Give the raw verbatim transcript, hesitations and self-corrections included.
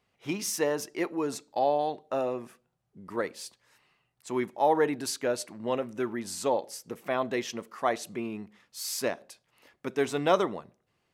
He says it was all of grace. So we've already discussed one of the results, the foundation of Christ being set. But there's another one.